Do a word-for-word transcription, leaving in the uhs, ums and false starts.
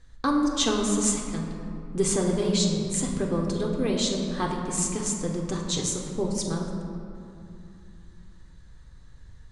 Under Charles the Second, this elevation inseparable to the operation having disgusted the Duchess of Portsmouth,